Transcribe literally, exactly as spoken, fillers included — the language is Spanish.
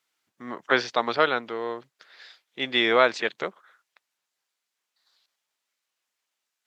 Mm, Pues estamos hablando individual, ¿cierto?